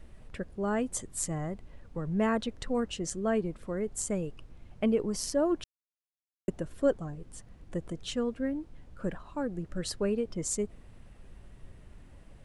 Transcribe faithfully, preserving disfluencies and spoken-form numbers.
Trick lights, it said, were magic torches lighted for its sake, and it was so with the footlights that the children could hardly persuade it to sit